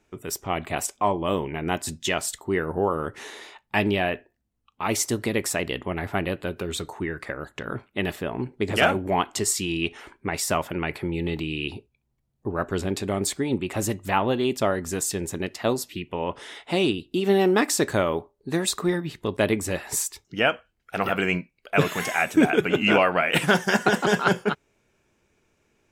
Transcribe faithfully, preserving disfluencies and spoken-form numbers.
of this podcast alone, and that's just queer horror. And yet I still get excited when I find out that there's a queer character in a film, because yeah. I want to see myself and my community represented on screen, because it validates our existence and it tells people, hey, even in Mexico, there's queer people that exist. Yep. I don't yep. have anything eloquent to add to that, but you are right.